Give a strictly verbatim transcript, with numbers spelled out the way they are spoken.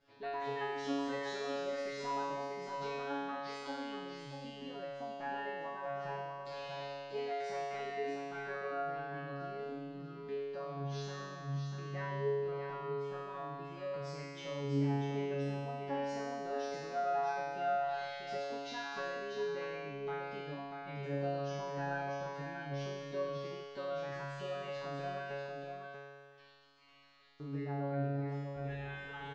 La sexualidad es sexual, es exagerada, no está en el sitio adecuado. El excitement de torsión espiral comenzaba un vídeo que se ha hecho viral. En los cincuenta segundos que dura la descripción se escucha el level del latido entre tonos moderados, proporcionando insultos, gritos, vejaciones, contra la localidad.